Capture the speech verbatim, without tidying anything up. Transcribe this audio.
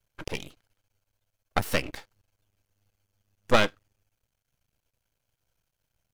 happy, I think. But